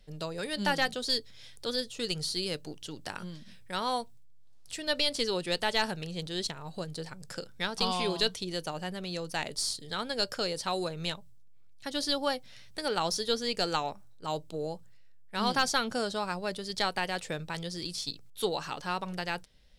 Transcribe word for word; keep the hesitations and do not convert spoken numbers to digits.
人都有，因为大家就是、嗯、都是去领失业补助的、啊嗯、然后去那边其实我觉得大家很明显就是想要混这堂课，然后进去我就提着早餐在那边悠哉吃、哦、然后那个课也超微妙，他就是会那个老师就是一个老老伯，然后他上课的时候还会就是叫大家全班就是一起坐好，他要帮大家